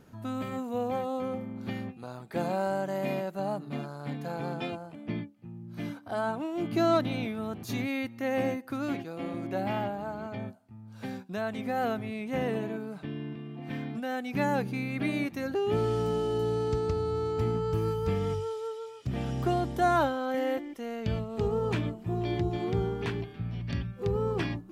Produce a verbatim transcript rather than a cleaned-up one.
を曲がればまた暗渠に落ちていくようだ。何が見える、何が響いてる、答えてよ。